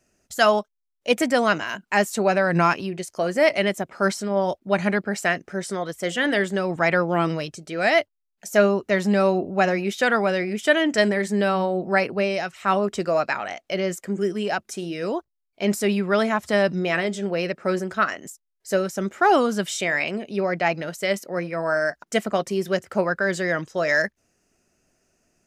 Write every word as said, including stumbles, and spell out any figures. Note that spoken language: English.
So it's a dilemma as to whether or not you disclose it. And it's a personal, one hundred percent personal decision. There's no right or wrong way to do it. So there's no whether you should or whether you shouldn't. And there's no right way of how to go about it. It is completely up to you. And so you really have to manage and weigh the pros and cons. So some pros of sharing your diagnosis or your difficulties with coworkers or your employer